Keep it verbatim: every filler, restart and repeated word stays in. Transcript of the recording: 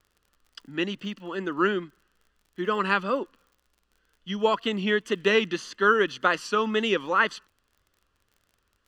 many people in the room who don't have hope. You walk in here today discouraged by so many of life's